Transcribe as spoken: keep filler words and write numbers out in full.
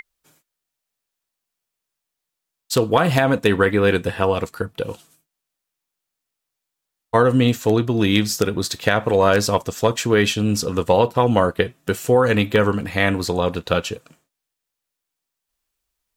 So why haven't they regulated the hell out of crypto? Part of me fully believes that it was to capitalize off the fluctuations of the volatile market before any government hand was allowed to touch it.